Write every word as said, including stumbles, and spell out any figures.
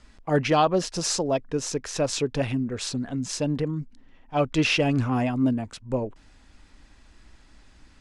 Our job is to select a successor to Henderson and send him out to Shanghai on the next boat.